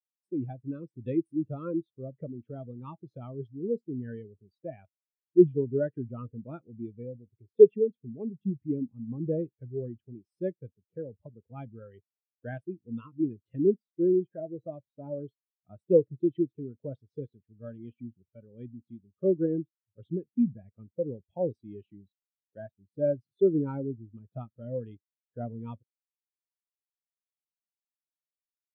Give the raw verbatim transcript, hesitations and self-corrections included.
Lee has announced the dates and times for upcoming traveling office hours in the listing area with his staff. Regional Director Jonathan Blatt will be available to constituents from one to two p.m. on Monday, February twenty-sixth at the Carroll Public Library. Grassley will not be in attendance during these traveler's office hours. Uh, still, constituents can request assistance regarding issues with federal agencies and programs or submit feedback on federal policy issues. Grassley says, serving Iowans is my top priority. Traveling office